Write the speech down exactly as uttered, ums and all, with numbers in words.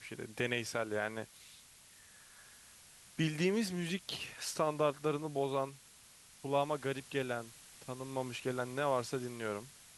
bir şey de deneysel yani. Bildiğimiz müzik standartlarını bozan, kulağıma garip gelen, tanınmamış gelen ne varsa dinliyorum.